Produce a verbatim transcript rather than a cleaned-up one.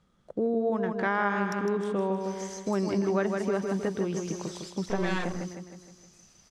Cancún, acá incluso, o en, en lugares así bastante turísticos, justamente.